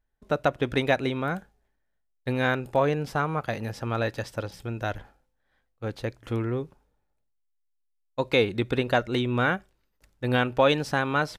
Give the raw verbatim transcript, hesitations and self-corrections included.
tetap di peringkat lima dengan poin sama kayaknya sama Leicester. Sebentar, gue cek dulu. Oke, di peringkat lima dengan poin sama